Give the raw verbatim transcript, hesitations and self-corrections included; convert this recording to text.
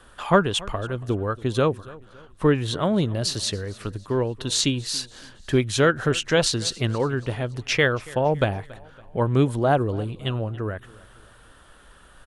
hardest part of the work is over, for it is only necessary for the girl to cease to exert her stresses in order to have the chair fall back or move laterally in one direction.